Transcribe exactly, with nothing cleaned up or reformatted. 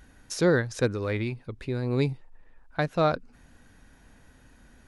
"Sir," said the lady, appealingly, "I thought